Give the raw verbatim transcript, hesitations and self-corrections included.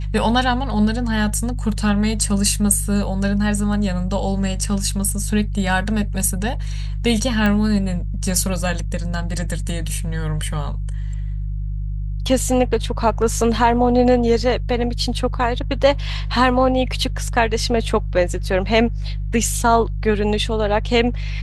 Ve ona rağmen onların hayatını kurtarmaya çalışması, onların her zaman yanında olmaya çalışması, sürekli yardım etmesi de belki Hermione'nin cesur özelliklerinden biridir diye düşünüyorum şu an. Kesinlikle çok haklısın. Hermione'nin yeri benim için çok ayrı. Bir de Hermione'yi küçük kız kardeşime çok benzetiyorum. Hem dışsal görünüş olarak hem